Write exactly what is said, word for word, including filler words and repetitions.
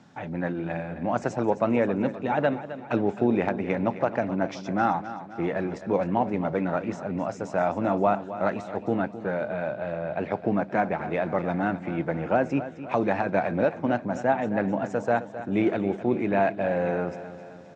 أي من المؤسسة الوطنية للنفط لعدم الوصول لهذه النقطة. كان هناك اجتماع في الأسبوع الماضي ما بين رئيس المؤسسة هنا ورئيس حكومة الحكومة التابعة للبرلمان في بني غازي حول هذا الملف. هناك مساعي من المؤسسة للوصول إلى